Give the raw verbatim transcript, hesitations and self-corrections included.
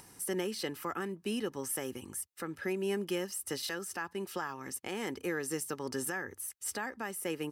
Destination for unbeatable savings, from premium gifts to show-stopping flowers and irresistible desserts. Start by saving